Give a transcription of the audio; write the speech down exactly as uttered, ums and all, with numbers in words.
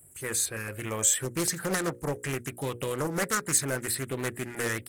κάποιες δηλώσεις, οι οποίες είχαν ένα προκλητικό τόνο μετά τη συνάντησή του με την